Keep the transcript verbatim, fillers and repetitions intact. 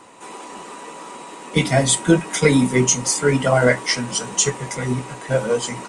It has good cleavage in three directions and typically occurs in